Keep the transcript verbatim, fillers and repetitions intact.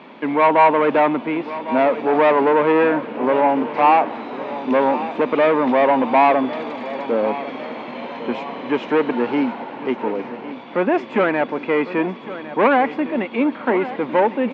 And weld all the way down the piece? No, we'll weld a little here, a little on the top, a little, flip it over and weld on the bottom to just distribute the heat equally. For this joint application, we're actually going to increase the voltage